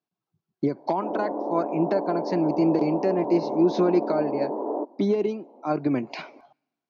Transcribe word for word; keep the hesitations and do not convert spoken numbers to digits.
A contract for interconnection within the Internet is usually called a peering argument.